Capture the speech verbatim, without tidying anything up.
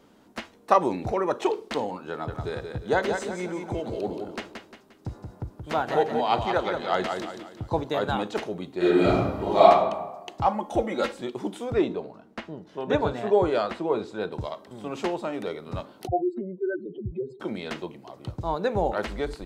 多分これはちょっとじゃなくてやりすぎる子もおるよ。まあね、もう明らかにあいつこびてるな、あいつめっちゃこびてるやんとか、あんまこびが強い、普通でいいと思うね。うん、でもね、すごいやん、すごいですねとか、その賞賛言うたやけどな、こびすぎてるやつちょっとゲスく見える時もあるやん。うん、でもあいつゲス